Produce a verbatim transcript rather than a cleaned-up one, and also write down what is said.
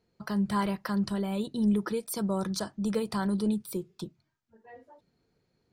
cantare accanto a lei in Lucrezia Borgia di Gaetano Donizetti.